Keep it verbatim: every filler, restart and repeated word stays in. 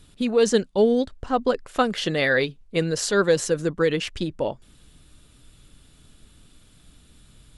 He was an old public functionary in the service of the British people.